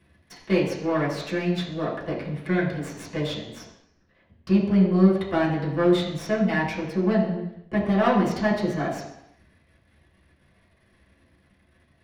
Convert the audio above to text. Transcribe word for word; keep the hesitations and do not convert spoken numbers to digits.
His face wore a strange look that confirmed his suspicions. Deeply moved by the devotion so natural to women, but that always touches us,